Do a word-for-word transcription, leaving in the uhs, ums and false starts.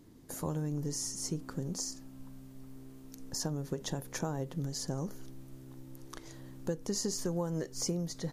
following this sequence, some of which I've tried myself, but this is the one that seems to